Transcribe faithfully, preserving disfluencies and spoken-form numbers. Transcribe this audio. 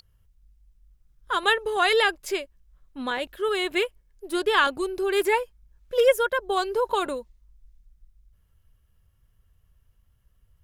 আমার ভয় লাগছে মাইক্রোওয়েভে যদি আগুন ধরে যায়। প্লিজ ওটা বন্ধ করো।